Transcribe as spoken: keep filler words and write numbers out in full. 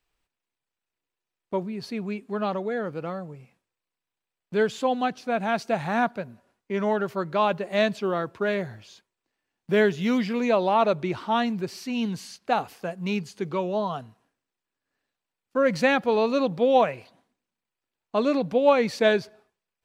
But we see, we, we're not aware of it, are we? There's so much that has to happen in order for God to answer our prayers. There's usually a lot of behind-the-scenes stuff that needs to go on. For example, a little boy. A little boy says,